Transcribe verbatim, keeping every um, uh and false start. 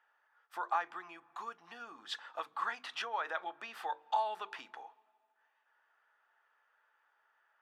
For I bring you good news of great joy that will be for all the people.